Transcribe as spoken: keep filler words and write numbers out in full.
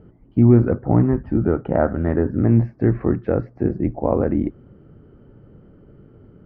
He was appointed to the cabinet as Minister for Justice, Equality